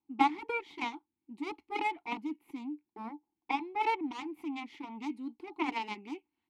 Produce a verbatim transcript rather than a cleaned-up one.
বাহাদুর শাহ যোধপুরের অজিত সিং ও অম্বরের মান সিং এর সঙ্গে যুদ্ধ করার আগে